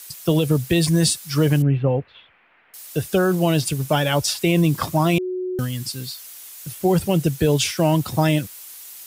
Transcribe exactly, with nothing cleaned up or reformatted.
deliver business-driven results. The third one is to provide outstanding client experiences. The fourth one, to build strong client